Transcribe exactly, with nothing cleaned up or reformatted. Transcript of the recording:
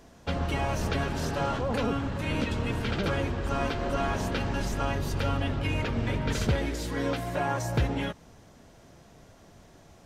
Life's gonna eat 'em, make mistakes real fast, then you